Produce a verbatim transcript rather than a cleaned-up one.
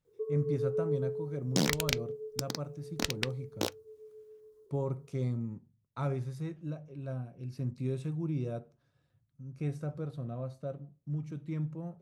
empieza también a coger mucho valor la parte psicológica, porque mm, a veces el, la- la- el sentido de seguridad que esta persona va a estar mucho tiempo